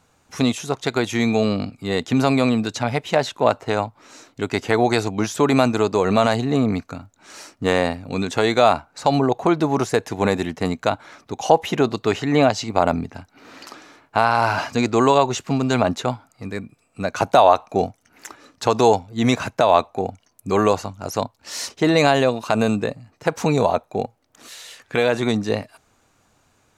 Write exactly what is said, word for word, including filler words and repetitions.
오프닝 추석 체크의 주인공 예, 김성경 님도 참 해피하실 것 같아요. 이렇게 계곡에서 물소리만 들어도 얼마나 힐링입니까? 예, 오늘 저희가 선물로 콜드브루 세트 보내드릴 테니까 또 커피로도 또 힐링하시기 바랍니다. 아, 저기 놀러 가고 싶은 분들 많죠? 근데 나 갔다 왔고 저도 이미 갔다 왔고 놀러서 가서 힐링하려고 갔는데 태풍이 왔고 그래가지고 이제